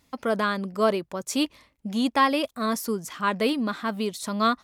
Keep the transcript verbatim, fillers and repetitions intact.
प्रदान गरेपछि गीताले आँसु झार्दै महावीरसँग